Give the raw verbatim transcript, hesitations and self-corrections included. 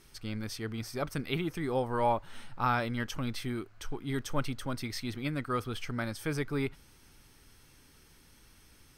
game this year, being up to an eighty-three overall uh, in year twenty-two, tw year twenty twenty, excuse me, and the growth was tremendous physically.